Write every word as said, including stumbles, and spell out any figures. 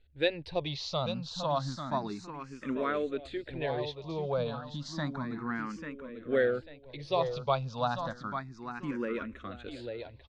Then Tubby's son then saw his son folly, saw his and while the two canaries flew away, he sank on the ground, where, exhausted by his last effort, he lay unconscious.